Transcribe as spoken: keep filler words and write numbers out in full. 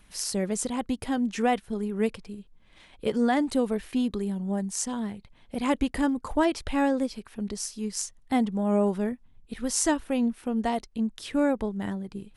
service, it had become dreadfully rickety. It leant over feebly on one side. It had become quite paralytic from disuse, and moreover, it was suffering from that incurable malady,